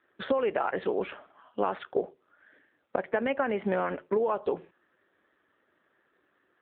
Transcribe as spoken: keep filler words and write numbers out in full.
solidaarisuuslasku. Vaikka tämä mekanismi on luotu